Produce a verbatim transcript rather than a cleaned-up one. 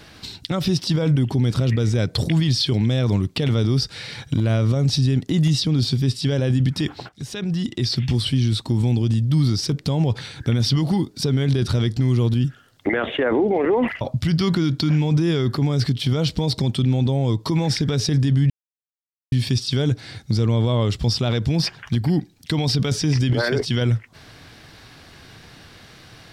Un festival de court-métrage basé à Trouville-sur-Mer dans le Calvados. La vingt-sixième édition de ce festival a débuté samedi et se poursuit jusqu'au vendredi douze septembre. Ben, merci beaucoup Samuel d'être avec nous aujourd'hui. Merci à vous, bonjour. Alors, plutôt que de te demander euh, comment est-ce que tu vas, je pense qu'en te demandant euh, comment s'est passé le début du festival, nous allons avoir, euh, je pense, la réponse. Du coup, comment s'est passé ce début ouais, de festival ?